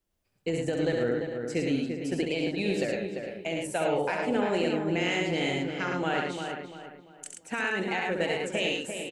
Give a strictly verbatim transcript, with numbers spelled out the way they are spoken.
is delivered to the to the end user. And so I can only imagine how much time and effort that it takes